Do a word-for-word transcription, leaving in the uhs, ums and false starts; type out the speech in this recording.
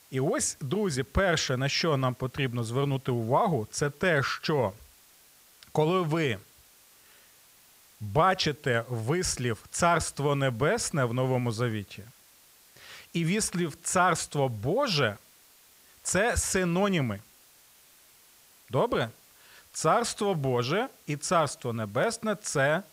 І ось, друзі, перше, на що нам потрібно звернути увагу, це те, що коли ви бачите вислів «Царство Небесне» в Новому Завіті, і вислів «Царство Боже» – це синоніми. Добре? Царство Боже і Царство Небесне – це